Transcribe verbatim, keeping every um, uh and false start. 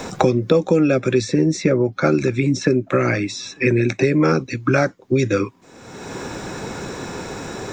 Contó con la presencia vocal de Vincent Price en el tema de Black Widow.